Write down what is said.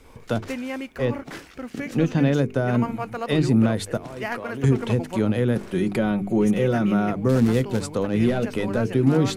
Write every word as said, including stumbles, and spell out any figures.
Nythän eletään ensimmäistä lyhyt hetki on eletty ikään kuin elämää Bernie Ecclestonen jälkeen. Täytyy muistaa,